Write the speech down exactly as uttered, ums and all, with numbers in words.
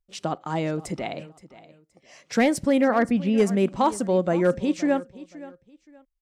dot i o today. Transplanar R P G is made possible by your Patreon